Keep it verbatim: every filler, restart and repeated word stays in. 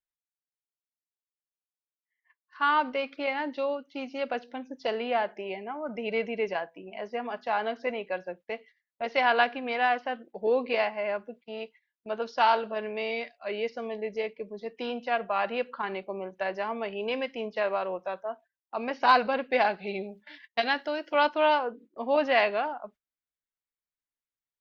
हाँ, आप देखिए ना, जो चीजें बचपन से चली आती है ना वो धीरे धीरे जाती है, ऐसे हम अचानक से नहीं कर सकते। वैसे हालांकि मेरा ऐसा हो गया है अब कि मतलब साल भर में अ, ये समझ लीजिए कि मुझे तीन चार बार ही अब खाने को मिलता है, जहाँ महीने में तीन चार बार होता था अब मैं साल भर पे आ गई हूँ। है ना, तो ये थोड़ा थोड़ा हो जाएगा अब।